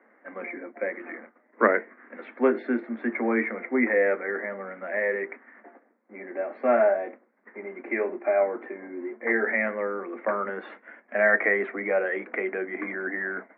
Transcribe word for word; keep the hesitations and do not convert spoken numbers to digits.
unless you have a package unit. Right. In a split system situation, which we have, air handler in the attic, unit outside, you need to kill the power to the air handler or the furnace. In our case, we got an eight K W heater here.